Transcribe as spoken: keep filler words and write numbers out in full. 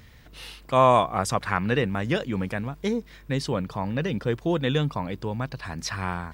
ก็สอบถามณเด่นมาเยอะอยู่เหมือนกันว่าเอ๊ะในส่วนของณเด่นเคยพูดในเรื่องของไอ้ตัวมาตรฐานชา